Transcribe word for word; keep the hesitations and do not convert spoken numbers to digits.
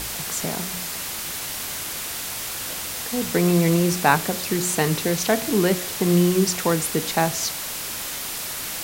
Exhale. Good. Bringing your knees back up through center. Start to lift the knees towards the chest.